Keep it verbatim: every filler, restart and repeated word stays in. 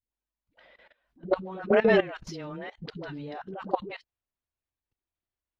Dopo una breve relazione, tuttavia, la coppia